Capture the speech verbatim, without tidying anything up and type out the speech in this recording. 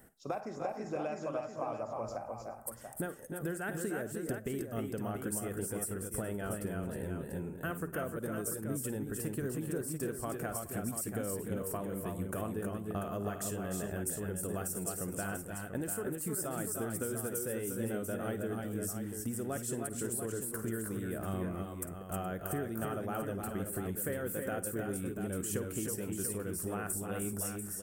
So that is that is the lesson as far as I'm concerned. Now, now, there's actually there's a debate on democracy, I think, that's sort of playing out in, in, in Africa, but in this region in particular. We did, we did a podcast a few weeks ago, you know, following the Ugandan uh, election and, and sort of the lessons from that. And there's sort of two sides. There's those that say, you know, that either these these elections, which are sort of clearly um, uh, clearly not allow them to be free and fair, that that's really, you know, showcasing the sort of last legs